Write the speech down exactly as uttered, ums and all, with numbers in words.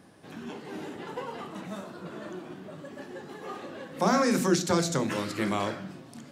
Finally, the first Touch Tone phones came out.